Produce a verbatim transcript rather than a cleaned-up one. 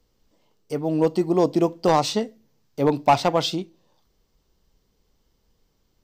এবং নতিগুলো অতিরিক্ত আসে এবং পাশাপাশি